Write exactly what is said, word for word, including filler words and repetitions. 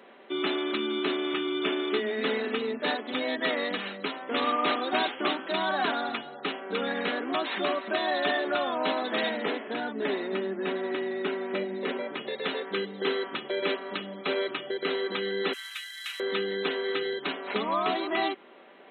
Qué linda tienes toda tu cara, tu hermoso pelo, déjame ver.